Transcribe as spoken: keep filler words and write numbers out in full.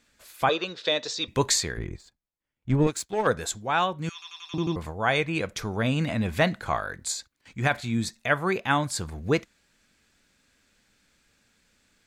fighting fantasy book series. You will explore this wild new variety of terrain and event cards. You have to use every ounce of wit